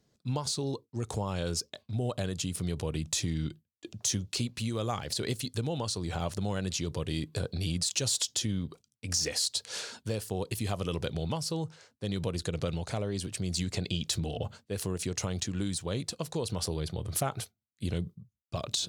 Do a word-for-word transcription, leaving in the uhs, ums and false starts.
muscle requires more energy from your body to to keep you alive. So if you, the more muscle you have, the more energy your body uh, needs just to exist. Therefore, if you have a little bit more muscle, then your body's going to burn more calories, which means you can eat more. Therefore, if you're trying to lose weight, of course, muscle weighs more than fat, you know, but